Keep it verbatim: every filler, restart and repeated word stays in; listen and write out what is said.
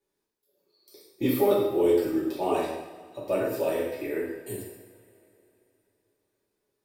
Before the boy could reply, a butterfly appeared and